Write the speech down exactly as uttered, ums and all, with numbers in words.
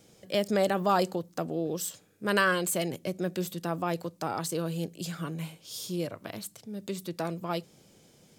että meidän vaikuttavuus, mä näen sen, että me pystytään vaikuttamaan asioihin ihan hirveästi. Me pystytään vaikuttamaan